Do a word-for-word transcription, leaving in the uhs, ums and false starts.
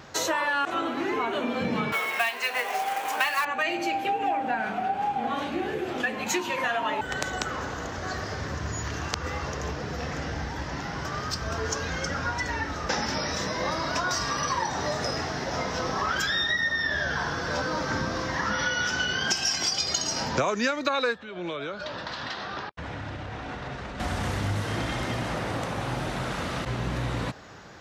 Bence de. Ben arabayı çekeyim mi oradan? Ben çık çek arabayı. Ya niye müdahale etmiyor bunlar ya?